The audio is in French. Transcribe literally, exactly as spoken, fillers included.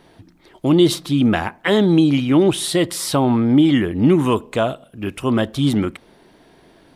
On estime à un million sept cent mille nouveaux cas de traumatisme.